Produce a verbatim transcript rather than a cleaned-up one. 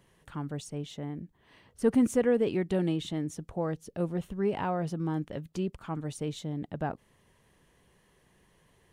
conversation. So consider that your donation supports over three hours a month of deep conversation about